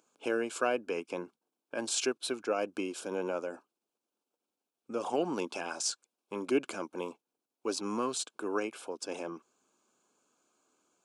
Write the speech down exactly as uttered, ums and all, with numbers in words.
hairy fried bacon, and strips of dried beef in another. The homely task, in good company, was most grateful to him.